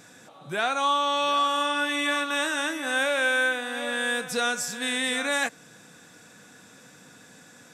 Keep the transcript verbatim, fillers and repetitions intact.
در آینه تصویر